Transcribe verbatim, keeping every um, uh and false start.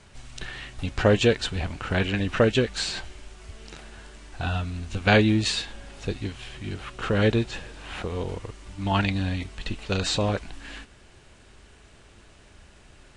Any projects, we haven't created any projects. Um, the values that you've, you've created for mining a particular site.